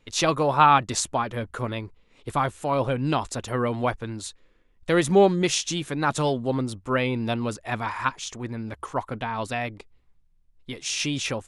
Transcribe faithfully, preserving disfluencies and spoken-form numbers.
It shall go hard despite her cunning, if I foil her not at her own weapons. There is more mischief in that old woman's brain than was ever hatched within the crocodile's egg. Yet she shall